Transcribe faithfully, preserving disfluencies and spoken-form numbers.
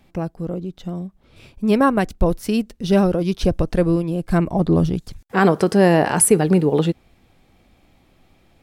tlaku rodičov. Nemá mať pocit, že ho rodičia potrebujú niekam odložiť. Áno, toto je asi veľmi dôležité.